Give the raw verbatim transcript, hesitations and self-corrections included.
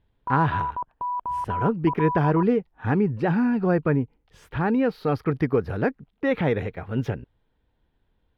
आहा! सडक विक्रेताहरूले हामी जहाँ गए पनि स्थानीय संस्कृतिको झलक देखाइरहेका हुन्छन्।